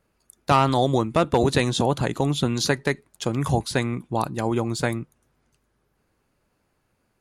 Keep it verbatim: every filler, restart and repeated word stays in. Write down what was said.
但我們不保證所提供信息的準確性或有用性